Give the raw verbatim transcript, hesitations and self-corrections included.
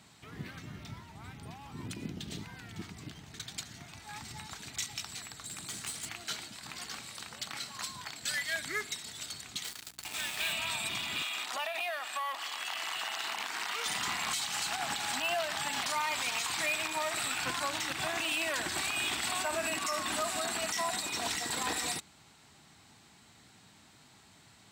For close to thirty years. Some of his most noteworthy accomplishments are driving